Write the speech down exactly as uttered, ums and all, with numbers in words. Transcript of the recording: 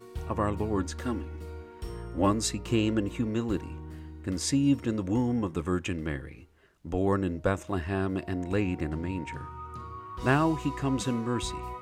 of our Lord's coming. Once he came in humility, conceived in the womb of the Virgin Mary, born in Bethlehem and laid in a manger. Now he comes in mercy,